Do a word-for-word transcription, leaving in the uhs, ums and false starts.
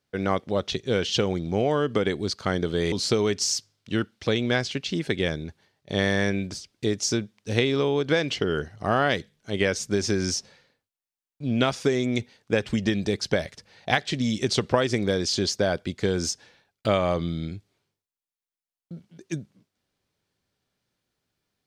They're not watching, uh, showing more, but it was kind of a... So it's, you're playing Master Chief again, and it's a Halo adventure. All right, I guess this is nothing that we didn't expect. Actually, it's surprising that it's just that, because um, it,